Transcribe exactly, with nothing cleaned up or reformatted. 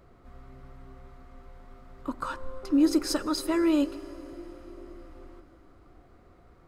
Oh God, the music's so atmospheric.